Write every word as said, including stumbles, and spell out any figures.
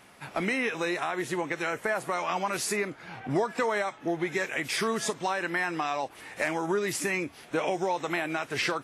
Immediately, obviously won't get there that fast, but I, I want to see them work their way up where we get a true supply-demand model, and we're really seeing the overall demand, not the short